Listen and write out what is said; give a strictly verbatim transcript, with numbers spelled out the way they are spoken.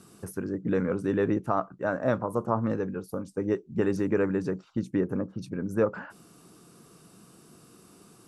sürece bilemiyoruz. İleriyi ta- yani en fazla tahmin edebiliriz. Sonuçta ge- geleceği görebilecek hiçbir yetenek hiçbirimizde yok.